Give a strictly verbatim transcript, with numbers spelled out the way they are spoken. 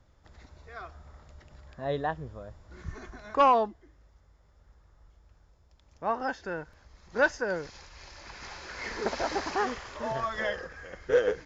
Yeah. How are you laughing for? Kom! Wel rustig! Rustig! Oh, kijk!